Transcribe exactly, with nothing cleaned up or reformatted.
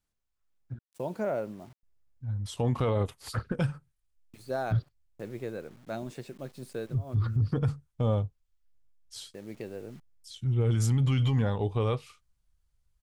Son kararın mı? Yani son karar. Güzel. Tebrik ederim. Ben onu şaşırtmak için söyledim ama bildin. Ha. Tebrik ederim. Sürrealizmi duydum yani o kadar.